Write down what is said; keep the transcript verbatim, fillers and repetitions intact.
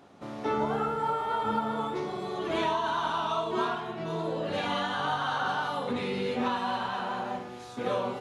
忘不了，忘不了你爱，有